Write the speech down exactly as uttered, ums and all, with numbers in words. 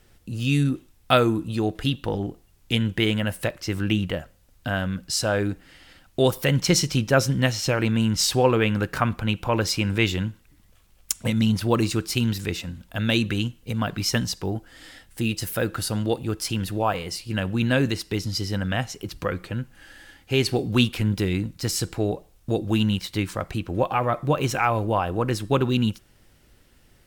you owe your people in being an effective leader. Um, so authenticity doesn't necessarily mean swallowing the company policy and vision. It means, what is your team's vision? And maybe it might be sensible for you to focus on what your team's why is. You know, we know this business is in a mess. It's broken. Here's what we can do to support what we need to do for our people. What are our, what is our why? What is what do we need?